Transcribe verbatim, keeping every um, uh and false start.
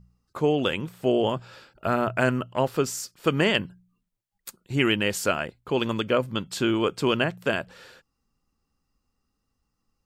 calling for uh, an office for men here in S A, calling on the government to uh, to enact that.